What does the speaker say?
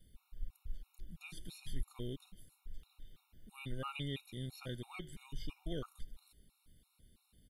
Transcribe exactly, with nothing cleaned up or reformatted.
This specific code, when running it inside the web view, should work.